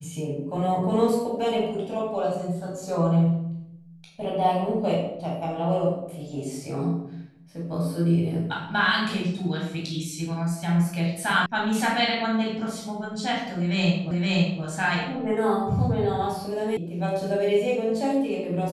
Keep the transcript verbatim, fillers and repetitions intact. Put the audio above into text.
Sì, cono- conosco bene purtroppo la sensazione, però dai, comunque, cioè, fai un lavoro fighissimo, se posso dire. Ma, ma anche il tuo è fichissimo, non stiamo scherzando. Fammi sapere quando è il prossimo concerto che vengo, che vengo, sai? Come no, come no, assolutamente. Ti faccio sapere sia i concerti che le prossime